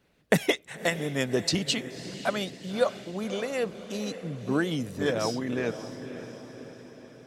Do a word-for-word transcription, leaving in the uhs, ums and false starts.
And then in the teaching, I mean, you, we live, eat, and breathe this. Yeah, we live.